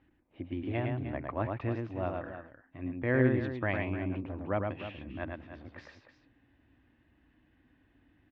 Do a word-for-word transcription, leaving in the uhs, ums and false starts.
He began to neglect his leather and buried his brain under the rubbish and metaphysics.